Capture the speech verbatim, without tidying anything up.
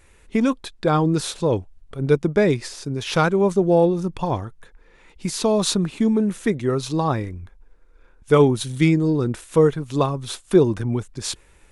He looked down the slope, and at the base, in the shadow of the wall of the park, he saw some human figures lying. Those venal and furtive loves filled him with despair.